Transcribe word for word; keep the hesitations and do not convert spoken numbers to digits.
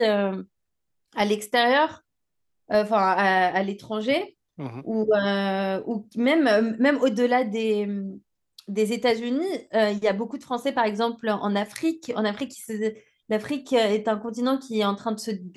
euh, à l'extérieur, enfin euh, à, à l'étranger, Mhm. ou, euh, ou même, même au-delà des, des États-Unis, euh, il y a beaucoup de Français, par exemple, en Afrique. En Afrique, qui se- l'Afrique est un continent qui est en train de se,